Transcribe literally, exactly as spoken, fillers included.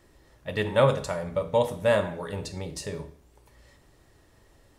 I didn't know at the time, but both of them were into me too.